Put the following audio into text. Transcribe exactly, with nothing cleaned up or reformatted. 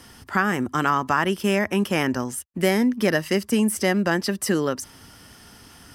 Prime on all body care and candles. Then get a fifteen-stem bunch of tulips